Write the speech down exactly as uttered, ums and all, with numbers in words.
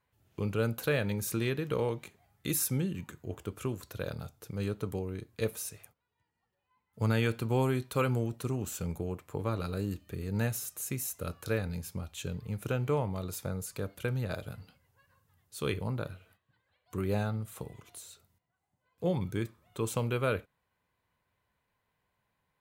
Under en träningsledig dag i smyg åkt och provtränat med Göteborg F C. Och när Göteborg tar emot Rosengård på Vallala I P i näst sista träningsmatchen inför den damallsvenska premiären, så är hon där. Breanne Folds. Ombytt och som det verkar